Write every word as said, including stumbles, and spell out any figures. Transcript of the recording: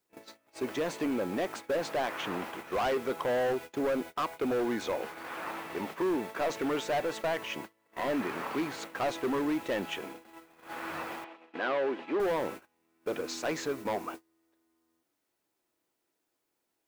suggesting the next best action to drive the call to an optimal result, improve customer satisfaction, and increase customer retention. Now you own the decisive moment.